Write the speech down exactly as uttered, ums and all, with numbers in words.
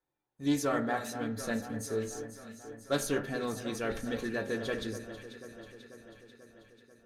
These are maximum sentences. Lesser penalties are permitted at the judge's